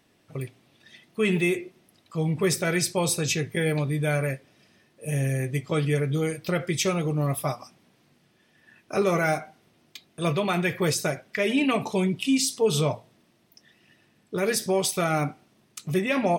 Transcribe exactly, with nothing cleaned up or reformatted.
Quindi con questa risposta cercheremo di dare eh, di cogliere due, tre piccioni con una fava. Allora la domanda è questa: Caino con chi sposò? La risposta, vediamo